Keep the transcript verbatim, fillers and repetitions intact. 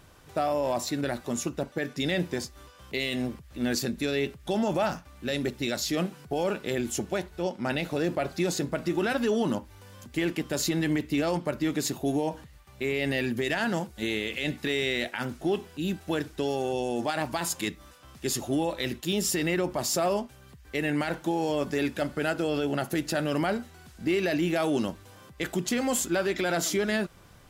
estado haciendo las consultas pertinentes en, en el sentido de cómo va la investigación por el supuesto manejo de partidos, en particular de uno, que es el que está siendo investigado, un partido que se jugó en el verano eh, entre Ancud y Puerto Varas Basket, que se jugó el quince de enero pasado en el marco del campeonato de una fecha normal de la Liga uno. Escuchemos las declaraciones